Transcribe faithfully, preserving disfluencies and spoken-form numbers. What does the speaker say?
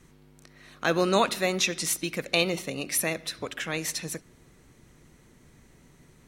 I will not venture to speak of anything except what Christ has accomplished.